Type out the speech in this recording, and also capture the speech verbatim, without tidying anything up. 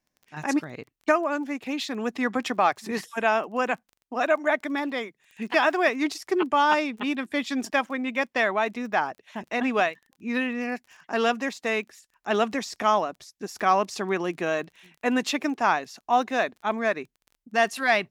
That's I mean, great. Go on vacation with your Butcher Box is what uh what uh, what I'm recommending. Yeah, other way, you're just gonna buy meat and fish and stuff when you get there. Why do that? Anyway, you, I love their steaks. I love their scallops. The scallops are really good, and the chicken thighs, all good. I'm ready. That's right.